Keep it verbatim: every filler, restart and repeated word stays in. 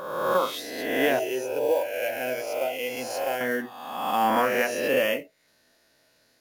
Yeah. Is the book that kind of inspired our guest today.